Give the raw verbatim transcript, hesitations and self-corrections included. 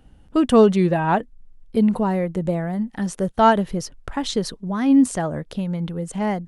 "Who told you that?" inquired the Baron, as the thought of his precious wine cellar came into his head.